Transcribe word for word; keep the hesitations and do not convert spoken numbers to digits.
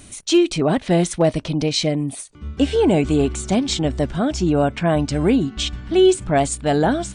due to adverse weather conditions. If you know the extension of the party you are trying to reach, please press the last